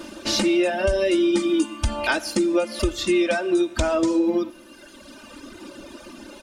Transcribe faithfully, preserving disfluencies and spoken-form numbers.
試合明日はそちら向かおう